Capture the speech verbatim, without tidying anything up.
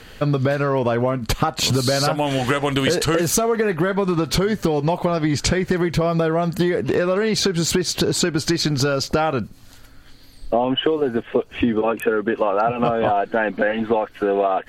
on the banner, or they won't touch the banner. Someone will grab onto his tooth. Is someone going to grab onto the tooth or knock one of his teeth every time they run through? Are there any superstitions uh, started? Oh, I'm sure there's a few blokes that are a bit like that. I know uh, Dane Beans likes to uh,